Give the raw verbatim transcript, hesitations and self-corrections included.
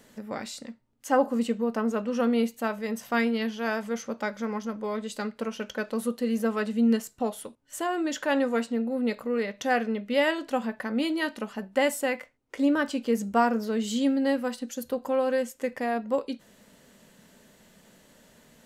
Właśnie. Całkowicie było tam za dużo miejsca, więc fajnie, że wyszło tak, że można było gdzieś tam troszeczkę to zutylizować w inny sposób. W samym mieszkaniu właśnie głównie króluje czerń, biel, trochę kamienia, trochę desek. Klimacik jest bardzo zimny właśnie przez tą kolorystykę, bo i